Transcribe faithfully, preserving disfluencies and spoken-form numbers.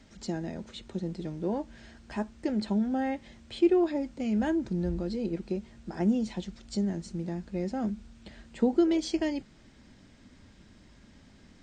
붙지 않아요. 구십 퍼센트 정도. 가끔 정말 필요할 때만 붙는 거지 이렇게 많이 자주 붙지는 않습니다. 그래서 조금의 시간이